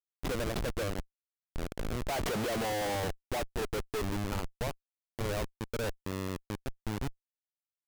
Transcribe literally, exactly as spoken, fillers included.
della stagione. Infatti abbiamo quattro portelli in acqua e